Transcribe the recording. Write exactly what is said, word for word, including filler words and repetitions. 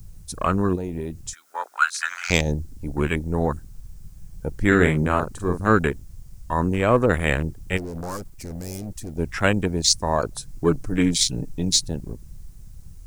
so unrelated to what was in hand, he would ignore, appearing not to have heard it. On the other hand, a remark germane to the trend of his thoughts would produce an instant